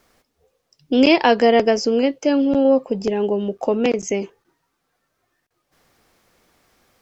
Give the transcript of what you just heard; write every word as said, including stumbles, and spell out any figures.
mwe agaragaza umwete nk'uwo kugira ngo mukomeze